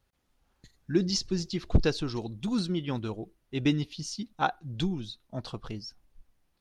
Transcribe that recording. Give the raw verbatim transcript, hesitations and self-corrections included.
Le dispositif coûte à ce jour douze millions d'euros et bénéficie à douze entreprises.